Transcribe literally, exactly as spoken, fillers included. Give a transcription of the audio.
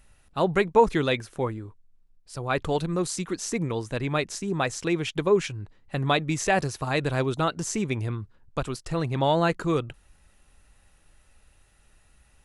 I'll break both your legs for you." So I told him those secret signals that he might see my slavish devotion, and might be satisfied that I was not deceiving him, but was telling him all I could.